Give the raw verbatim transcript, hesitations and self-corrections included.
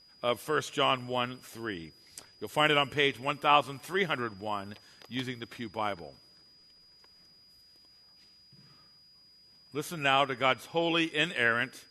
of First John one three. You'll find it on page one thousand three hundred one using the Pew Bible. Listen now to God's holy, inerrant,